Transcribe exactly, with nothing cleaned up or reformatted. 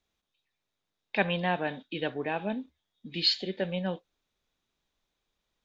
Caminaven i devoraven distretament el